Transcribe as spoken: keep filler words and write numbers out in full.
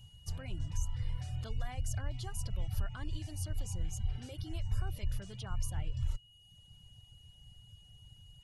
springs. The legs are adjustable for uneven surfaces, making it perfect for the job site.